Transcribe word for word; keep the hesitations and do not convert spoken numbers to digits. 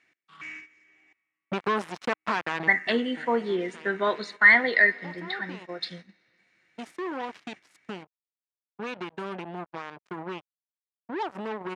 In eighty-four years, the vault was finally opened in twenty fourteen. You see one ship skin where they don't remove one to wait. We have no way